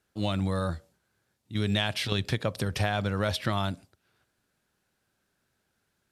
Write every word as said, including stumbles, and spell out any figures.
one where you would naturally pick up their tab at a restaurant